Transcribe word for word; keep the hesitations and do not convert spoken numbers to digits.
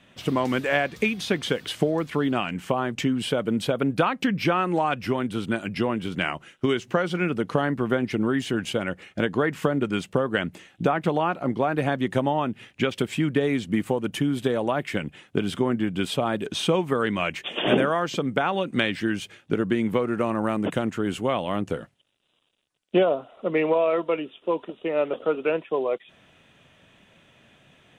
Just a moment at eight six six, four three nine, five two seven seven. Doctor John Lott joins us now, joins us now, who is president of the Crime Prevention Research Center and a great friend of this program. Doctor Lott, I'm glad to have you come on just a few days before the Tuesday election that is going to decide so very much. And there are some ballot measures that are being voted on around the country as well, aren't there? Yeah. I mean, while everybody's focusing on the presidential election,